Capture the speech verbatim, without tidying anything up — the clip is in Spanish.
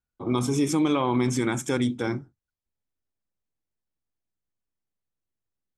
No sé si eso me lo mencionaste ahorita.